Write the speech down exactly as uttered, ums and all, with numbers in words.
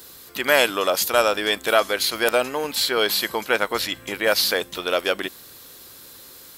Mello, la strada diventerà verso via D'Annunzio e si completa così il riassetto della viabilità.